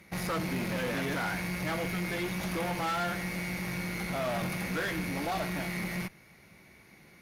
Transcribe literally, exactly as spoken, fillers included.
Sunbeam area. Hamilton Beach, Dormeyer, uh, very, a lot of countries.